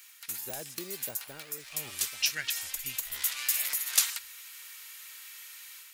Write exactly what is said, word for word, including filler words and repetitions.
Oh, dreadful people.